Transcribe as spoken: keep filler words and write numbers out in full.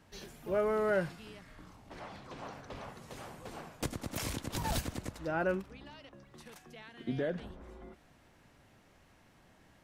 Where, where, where? Got him. You dead?